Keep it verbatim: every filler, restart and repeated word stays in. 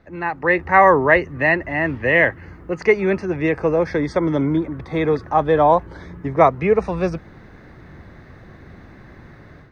And that brake power right then and there. Let's get you into the vehicle though, show you some of the meat and potatoes of it all. You've got beautiful visibility.